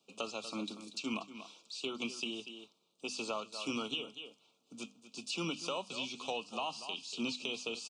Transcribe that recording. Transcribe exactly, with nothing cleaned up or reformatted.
it does have something to do with the tumor. So here we can see this is our tumor here. The, the tumor itself is usually called last stage. So in this case, there's